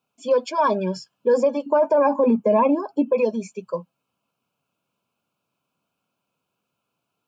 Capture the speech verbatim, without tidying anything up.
dieciocho años los dedicó al trabajo literario y periodístico.